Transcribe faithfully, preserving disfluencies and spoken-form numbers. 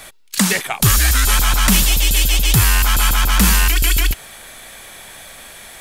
Dick up.